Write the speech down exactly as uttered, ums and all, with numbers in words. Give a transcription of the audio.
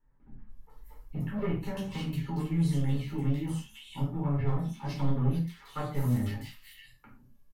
Et tous les quatre lui fournissent le même sourire, encourageant, attendri, fraternel.